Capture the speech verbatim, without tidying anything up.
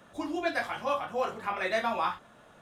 คุณพูดเป็นแต่ขอโทษขอโทษคุณทำอะไรได้บ้างวะ